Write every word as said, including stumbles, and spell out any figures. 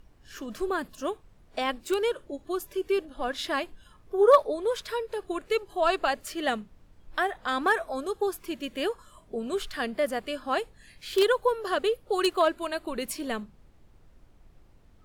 শুধুমাত্র একজনের উপস্থিতির ভরসায় পুরো অনুষ্ঠানটা করতে ভয় পাচ্ছিলাম, আর আমার অনুপস্থিতিতেও অনুষ্ঠানটা যাতে হয় সেরকমভাবেই পরিকল্পনা করেছিলাম।